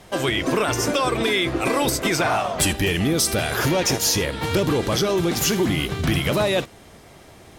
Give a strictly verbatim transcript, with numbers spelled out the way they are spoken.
Новый просторный русский зал. Теперь места хватит всем. Добро пожаловать в «Жигули». Береговая